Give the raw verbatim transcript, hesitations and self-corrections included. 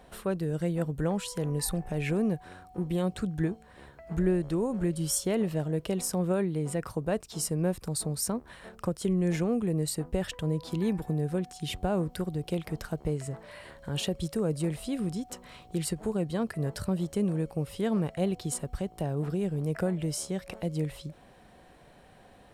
fois de rayures blanches si elles ne sont pas jaunes, ou bien toutes bleues. Bleu d'eau, bleu du ciel, vers lequel s'envolent les acrobates qui se meuvent en son sein, quand ils ne jonglent, ne se perchent en équilibre ou ne voltigent pas autour de quelques trapèzes. Un chapiteau à Diolfi, vous dites ? Il se pourrait bien que notre invitée nous le confirme, elle qui s'apprête à ouvrir une école de cirque à Diolfi.